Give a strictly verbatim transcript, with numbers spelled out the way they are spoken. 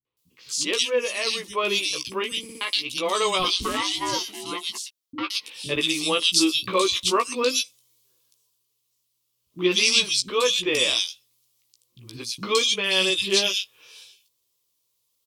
Get rid of everybody and bring back Edgardo Alvarez. And if he wants to coach Brooklyn, because he was good there. He was a good manager.